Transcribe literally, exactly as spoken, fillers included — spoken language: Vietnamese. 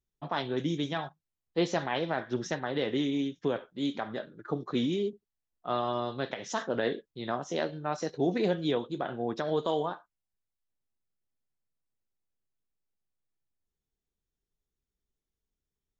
có vài người đi với nhau, thuê xe máy và dùng xe máy để đi phượt, đi cảm nhận không khí uh, về cảnh sắc ở đấy, thì nó sẽ nó sẽ thú vị hơn nhiều khi bạn ngồi trong ô tô á.